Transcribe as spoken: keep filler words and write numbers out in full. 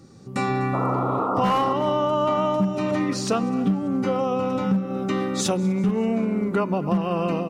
Ay, sandunga, sandunga, mamá.